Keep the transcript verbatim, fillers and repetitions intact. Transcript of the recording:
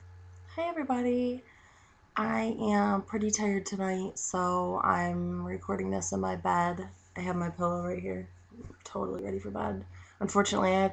Hey everybody, I am pretty tired tonight, so I'm recording this in my bed. I have my pillow right here. I'm totally ready for bed. Unfortunately, I